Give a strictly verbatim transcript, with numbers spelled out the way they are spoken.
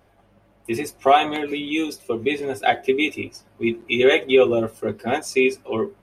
This is primarily used for business activities with irregular frequencies or